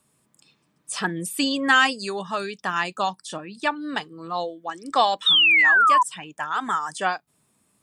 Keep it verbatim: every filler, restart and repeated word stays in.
陳師奶要去大角嘴恩明路搵個朋友一齊打麻雀